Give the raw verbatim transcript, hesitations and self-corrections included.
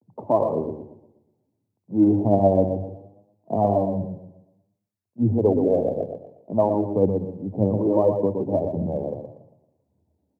quality. You had, um, you hit a wall, and all of a sudden you kind of realize what had happened there.